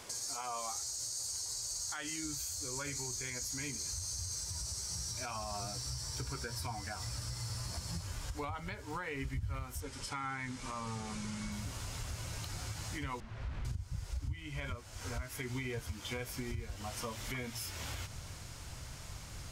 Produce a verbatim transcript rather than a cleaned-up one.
uh, I used the label Dance Mania uh, to put that song out. Well, I met Ray because at the time, um, you know, we had a, I say we as in Jesse, and myself, Vince,